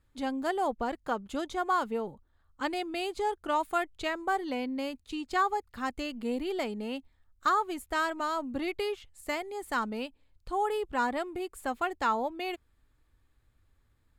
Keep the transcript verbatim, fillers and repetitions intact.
જંગલો પર કબજો જમાવ્યો અને મેજર ક્રૉફર્ડ ચેમ્બરલેનને ચિચાવત ખાતે ઘેરી લઈને આ વિસ્તારમાં બ્રિટિશ સૈન્ય સામે થોડી પ્રારંભિક સફળતાઓ મેળવી.